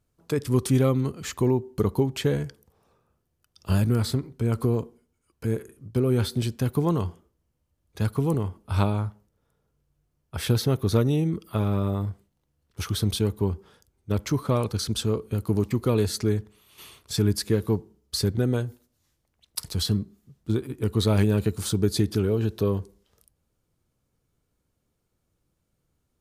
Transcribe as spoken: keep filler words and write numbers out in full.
Teď otvírám školu pro kouče a jednou já jsem jako, bylo jasné, že to je jako ono. To je jako ono. Aha. A šel jsem jako za ním a trošku jsem si jako načuchal, tak jsem se jako oťukal, jestli si lidsky jako sedneme, což jsem jako záhy nějak jako v sobě cítil, jo, že to